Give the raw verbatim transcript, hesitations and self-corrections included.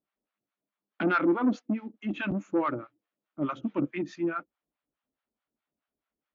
En arribar l'estiu ixen fora, a la superfície,